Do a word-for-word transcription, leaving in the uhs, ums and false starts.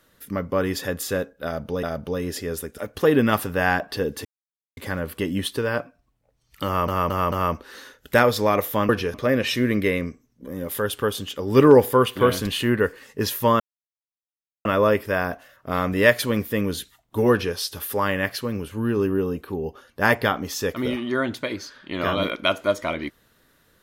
my buddy's headset, uh, Blaze, uh, Blaze. He has like I've played enough of that to to kind of get used to that. Um, um, um, but that was a lot of fun. Playing a shooting game, you know, first person, a literal first person yeah. shooter is fun. And I like that. Um, the X-Wing thing was gorgeous. To fly an X-Wing was really, really cool. That got me sick. I mean, though. You're in space. You know, that, that's that's got to be.